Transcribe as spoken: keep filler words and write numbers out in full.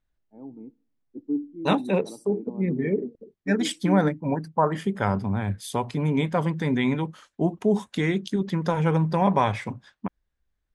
realmente. Depois que Não, os eu caras saíram ali, surpreender. Eles tinham um elenco muito qualificado, né? Só que ninguém estava entendendo o porquê que o time estava jogando tão abaixo.